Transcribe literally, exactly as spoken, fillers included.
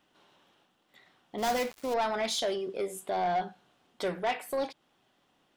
Another tool I want to show you is the direct selection.